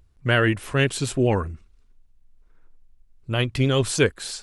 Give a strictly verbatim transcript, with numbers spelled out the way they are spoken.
Married Frances Warren. nineteen oh six.